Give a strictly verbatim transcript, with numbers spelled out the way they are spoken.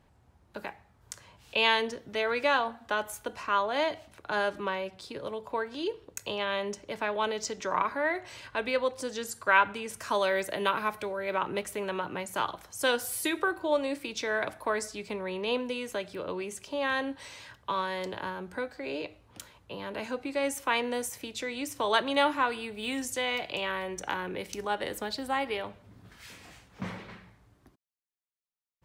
Okay, and there we go. That's the palette of my cute little corgi. And if I wanted to draw her, I'd be able to just grab these colors and not have to worry about mixing them up myself. So super cool new feature. Of course, you can rename these like you always can on um, Procreate. And I hope you guys find this feature useful. Let me know how you've used it and um, if you love it as much as I do.